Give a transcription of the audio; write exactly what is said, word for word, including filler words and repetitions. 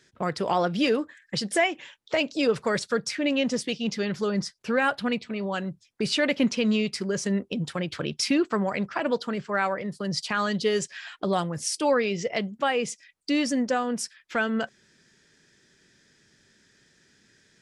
or to all of you, I should say, thank you, of course, for tuning in to Speaking to Influence throughout twenty twenty-one. Be sure to continue to listen in twenty twenty-two for more incredible twenty-four hour influence challenges, along with stories, advice, do's and don'ts from